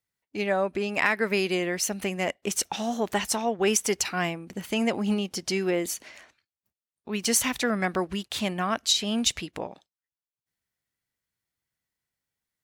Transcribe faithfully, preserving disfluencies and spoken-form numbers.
you know, being aggravated or something, that it's all, that's all wasted time. The thing that we need to do is we just have to remember we cannot change people.